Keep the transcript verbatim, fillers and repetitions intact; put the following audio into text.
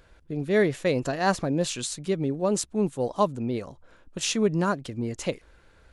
Being very faint, I asked my mistress to give me one spoonful of the meal, but she would not give me a taste.